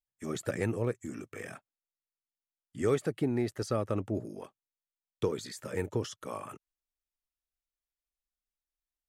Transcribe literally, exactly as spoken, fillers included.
joista en ole ylpeä. Joistakin niistä saatan puhua, toisista en koskaan.